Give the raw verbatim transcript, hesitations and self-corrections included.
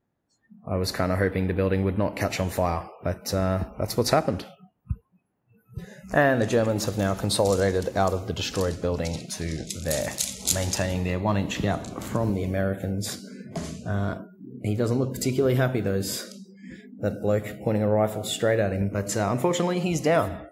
I was kind of hoping the building would not catch on fire, but uh, that's what's happened. And the Germans have now consolidated out of the destroyed building to there, maintaining their one inch gap from the Americans. Uh, he doesn't look particularly happy, those that bloke pointing a rifle straight at him, but uh, unfortunately he's down.